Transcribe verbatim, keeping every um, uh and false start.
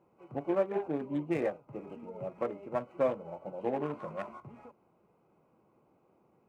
僕がよく ディージェー やってる時にやっぱり一番使うのはこのロールですよね。